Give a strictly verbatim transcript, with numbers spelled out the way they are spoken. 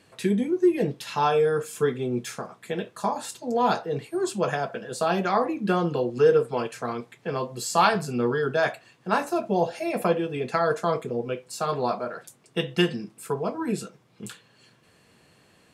to do the entire frigging trunk, and it cost a lot. And here's what happened, is I had already done the lid of my trunk and the sides and the rear deck, and I thought, well, hey, if I do the entire trunk, it'll make it sound a lot better. It didn't, for one reason.